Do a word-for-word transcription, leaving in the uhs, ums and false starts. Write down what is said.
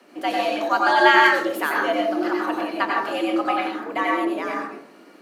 ใจเย็นควอเตอร์หน้าอีกสามเดือนต้องทำคอนเทนต์ต่างประเทศก็ไปหากูได้ไม่ยาก